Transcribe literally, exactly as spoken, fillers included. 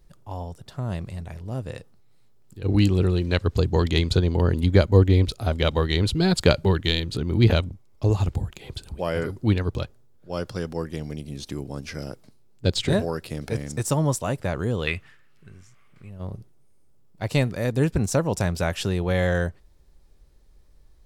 all the time, and I love it. Yeah, we literally never play board games anymore, and you got board games, I've got board games, Matt's got board games. I mean, we have a lot of board games. And we why never, we never play? Why play a board game when you can just do a one shot? That's true. Yeah. Or a campaign. It's, it's almost like that, really. It's, you know, I can't. Uh, there's been several times actually where